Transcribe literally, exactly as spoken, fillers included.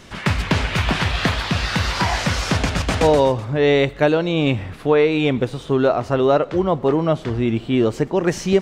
Oh, eh, Scaloni fue y empezó a saludar uno por uno a sus dirigidos. Se corre siempre